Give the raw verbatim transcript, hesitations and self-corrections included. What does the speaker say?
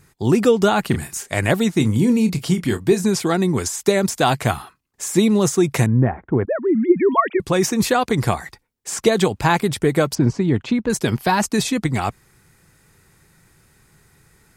legal documents, and everything you need to keep your business running with Stamps dot com. Seamlessly connect with every major marketplace and shopping cart. Schedule package pickups and see your cheapest and fastest shipping options.